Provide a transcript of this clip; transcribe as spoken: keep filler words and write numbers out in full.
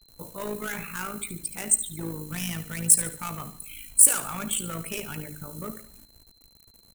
over how to test your RAM for any sort of problem. So I want you to locate on your Chromebook